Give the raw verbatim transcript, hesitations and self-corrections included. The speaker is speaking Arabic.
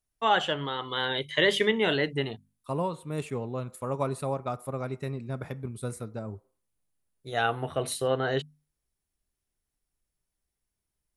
عشان ما ما يتحرقش مني ولا ايه الدنيا؟ خلاص ماشي والله، نتفرجوا عليه سوا، ارجع اتفرج عليه تاني لان انا بحب المسلسل ده قوي. يا عم خلصانه.